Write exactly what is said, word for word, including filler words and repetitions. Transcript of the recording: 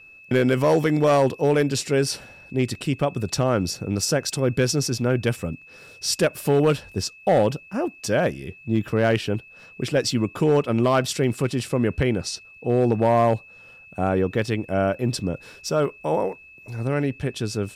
In an evolving world, all industries need to keep up with the times, and the sex toy business is no different. Step forward this odd, how dare you, new creation, which lets you record and live stream footage from your penis, all the while uh, you're getting uh, intimate. So, oh, are there any pictures of